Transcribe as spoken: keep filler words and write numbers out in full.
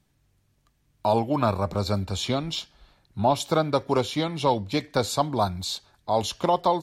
Algunes representacions mostren decoracions a objectes semblants als cròtals